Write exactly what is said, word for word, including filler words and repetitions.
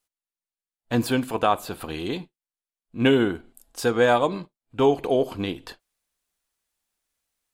En sind wir da zufrieden? Nö, zu warm, dort auch nicht.